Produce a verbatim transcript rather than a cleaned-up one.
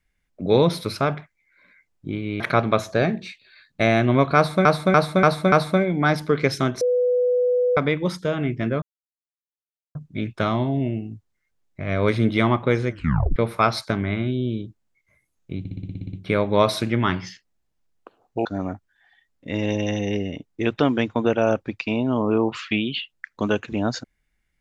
gosto, sabe? E ficado bastante. É, no meu caso foi, caso foi, caso foi, caso foi, caso foi mais por questão de acabei gostando, entendeu? Então, é, hoje em dia é uma coisa que eu faço também e, e que eu gosto demais. Bacana. É, eu também, quando era pequeno, eu fiz, quando era criança.